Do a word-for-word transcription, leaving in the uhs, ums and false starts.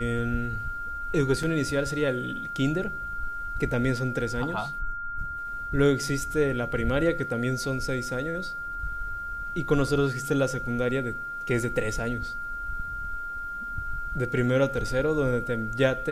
En educación inicial sería el kinder, que también son tres años. Ajá. Luego existe la primaria, que también son seis años. Y con nosotros existe la secundaria, de, que es de tres años. De primero a tercero, donde te, ya te